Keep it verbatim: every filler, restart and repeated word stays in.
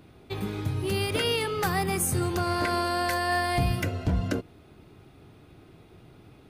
എരിയും മനസ്സുമായി